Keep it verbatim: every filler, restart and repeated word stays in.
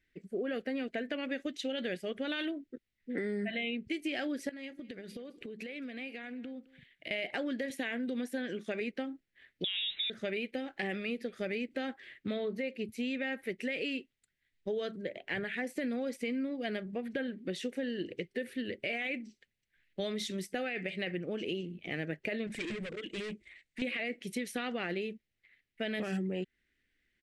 في اولى وثانيه وثالثه ما بياخدش ولا دراسات ولا علوم. امم فلا يبتدي اول سنه ياخد دراسات، وتلاقي المناهج عنده آه، اول درس عنده مثلا الخريطه، الخريطه اهميه الخريطه، مواضيع كتيره. فتلاقي هو انا حاسه ان هو سنه، انا بفضل بشوف ال- الطفل قاعد هو مش مستوعب احنا بنقول ايه، انا بتكلم في ايه بقول ايه، في حاجات كتير صعبه عليه. فانا ش- فاهمك.